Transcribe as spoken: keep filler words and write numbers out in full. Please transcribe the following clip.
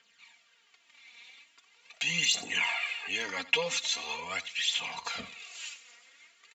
песня я готов целовать песок.